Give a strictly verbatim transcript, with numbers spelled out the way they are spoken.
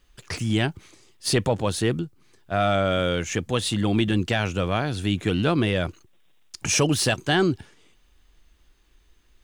clients. C'est pas possible. Euh, je sais pas s'ils l'ont mis d'une cage de verre, ce véhicule-là, mais euh, chose certaine,